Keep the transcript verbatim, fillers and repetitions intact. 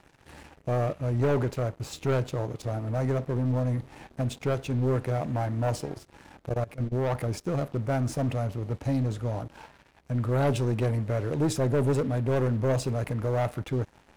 uh, a yoga type of stretch all the time. And I get up every morning and stretch and work out my muscles. But I can walk. I still have to bend sometimes, but the pain is gone and gradually getting better. At least I go visit my daughter in Boston. I can go out for two or